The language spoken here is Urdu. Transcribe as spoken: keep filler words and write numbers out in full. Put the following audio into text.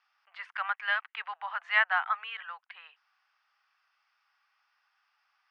جس کا مطلب کہ وہ بہت زیادہ امیر لوگ تھے۔